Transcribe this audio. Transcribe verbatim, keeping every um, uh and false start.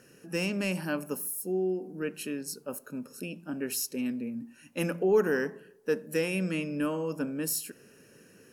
they may have the full riches of complete understanding, in order that they may know the mystery